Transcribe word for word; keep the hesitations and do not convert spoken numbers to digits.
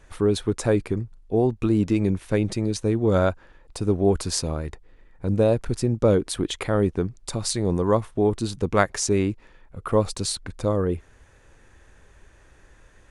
For us were taken, all bleeding and fainting as they were, to the waterside, and there put in boats which carried them, tossing on the rough waters of the Black Sea, across to Scutari.